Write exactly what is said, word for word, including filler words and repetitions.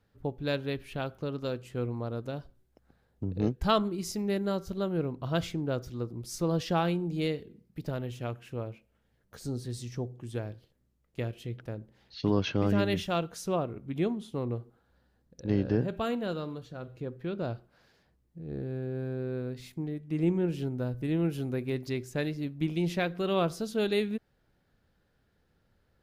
Popüler rap şarkıları da açıyorum arada. Hı hı. E, tam isimlerini hatırlamıyorum. Aha şimdi hatırladım. Sıla Şahin diye bir tane şarkıcı var. Kızın sesi çok güzel. Gerçekten. Sıla Şahin. Bir tane şarkısı var. Biliyor musun onu? Neydi? E, hep aynı adamla şarkı yapıyor da. E, şimdi dilim ucunda. Dilim ucunda gelecek. Sen bildiğin şarkıları varsa söyleyebilirsin.